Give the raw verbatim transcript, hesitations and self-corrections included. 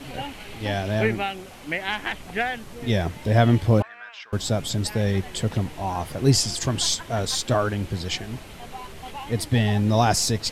Yeah, they haven't, may ahas dyan. Yeah, they haven't put him at shortstop since they took him off. At least it's from a starting position. It's been the last six